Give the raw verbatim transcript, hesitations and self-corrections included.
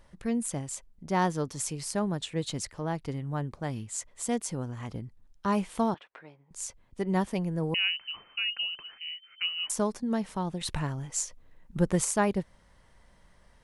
The princess, dazzled to see so much riches collected in one place, said to Aladdin, "I thought, Prince, that nothing in the world sultan my father's palace, but the sight of